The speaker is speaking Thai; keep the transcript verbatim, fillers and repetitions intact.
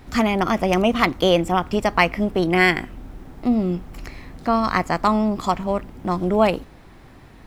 คะแนนน้องอาจจะยังไม่ผ่านเกณฑ์สำหรับที่จะไปครึ่งปีหน้าอืมก็อาจจะต้องขอโทษน้องด้วย